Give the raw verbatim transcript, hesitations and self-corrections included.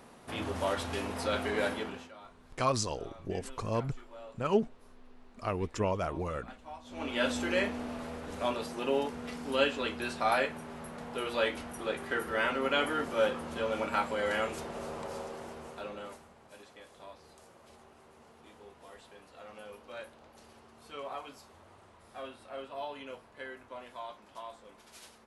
feel the bar spin, so I figured I'd give it a shot. Guzzle, um, wolf cub. No? I withdraw that word. I tossed one yesterday on this little ledge like this high. There was like like curved around or whatever, but they only went halfway around. I don't know. I just can't toss these little bar spins. I don't know. But so I was I was I was all, you know, prepared to bunny hop and toss them.